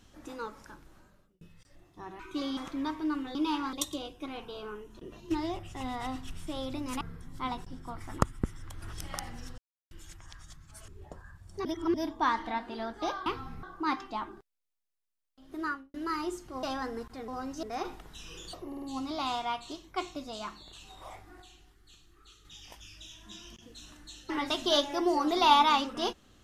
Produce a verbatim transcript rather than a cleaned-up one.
നോക്കാം. ക്ലീൻ അപ്പം നമ്മൾ ഇങ്ങനെ കേക്ക് റെഡി ആയി വന്നിട്ടുണ്ട്. നമ്മൾ സൈഡ് ഇങ്ങനെ ഇളക്കി കൊടുക്കണം. ഇതൊരു പാത്രത്തിലോട്ട് മാറ്റാം. നന്നായി സ്പോഞ്ച് വന്നിട്ടുണ്ട്. സ്പോഞ്ചിൻ്റെ മൂന്ന് ലെയറാക്കി കട്ട് ചെയ്യാം. നമ്മളുടെ കേക്ക് മൂന്ന് ലെയറായിട്ട്